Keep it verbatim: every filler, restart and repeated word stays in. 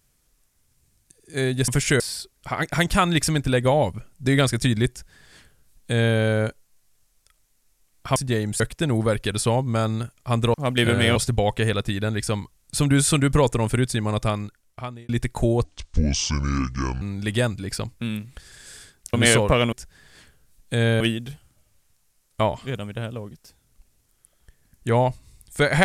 eh, jag försöker, han, han kan liksom inte lägga av. Det är ganska tydligt. Eh, James sökte nog, verkade det som, men han drar han blir med oss tillbaka hela tiden liksom. Som du, som du pratade om förut, Simon, att han, han är lite kåt på sin egen legend liksom. Mm. De är paranoid. Eh, ja. Redan vid det här laget. Ja, för här